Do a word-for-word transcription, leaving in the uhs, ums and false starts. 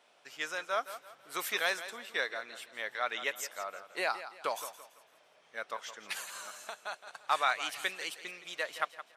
Ich hier sein darf? So viel Reisen tue ich ja gar nicht mehr, gerade jetzt gerade. Ja, doch. Ja, doch, stimmt. Aber ich bin, ich bin wieder, ich habe